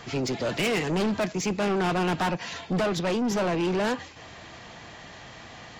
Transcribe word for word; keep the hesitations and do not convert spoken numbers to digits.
fins i tot, eh? En ell participen una bona part dels veïns de la vila